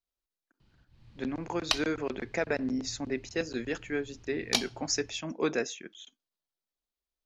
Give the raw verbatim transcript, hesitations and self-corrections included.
De nombreuses œuvres de Cabanilles sont des pièces de virtuosité et de conception audacieuse.